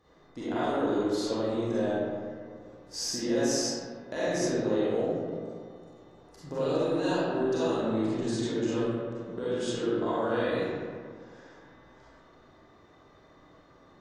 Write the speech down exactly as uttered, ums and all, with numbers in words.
the outer loop, so I need that C S exit label. But other than that, we're done. We can just do a jump register R A.